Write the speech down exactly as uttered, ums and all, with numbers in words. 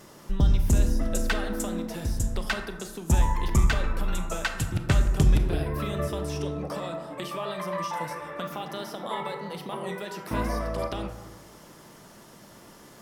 Manifest, es war ein Funny-Test, doch heute bist du weg, ich bin bald coming back, bald coming back. vierundzwanzig Stunden Call, ich war langsam gestresst, mein Vater ist am Arbeiten, ich mach irgendwelche Quests, doch dank